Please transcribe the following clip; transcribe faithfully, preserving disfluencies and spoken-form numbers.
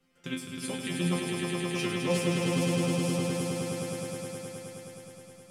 тридцять відсотків, що відносно